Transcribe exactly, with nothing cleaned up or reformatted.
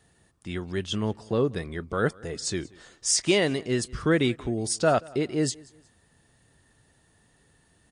The original clothing, your birthday suit. Skin is pretty cool stuff. It is